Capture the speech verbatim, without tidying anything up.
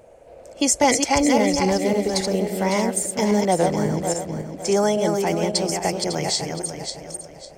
He spent ten years moving between France and the Netherlands, dealing in financial speculation.